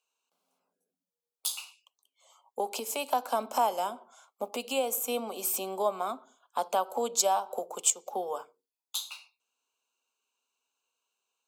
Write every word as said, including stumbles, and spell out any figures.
Ukifika Kampala, mpigie simu Isingoma, atakuja kukuchukua.